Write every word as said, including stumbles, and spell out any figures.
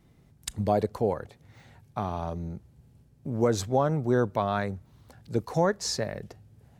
by the court um, was one whereby the court said